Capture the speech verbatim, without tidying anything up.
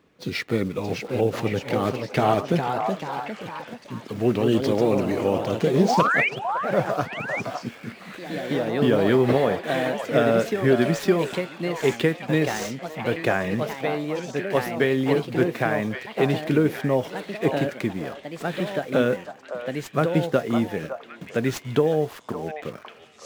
Ze spelen auf offene Karte. Karte. Da moet er niet te horen wie oud dat is. Ja, heel, ja, heel mooi. Eurovisio e kennis bekend, aus Belgien bekend. En ik geloof nog, ik het geweer. Wat is dat even? Dat is Dorfgruppe.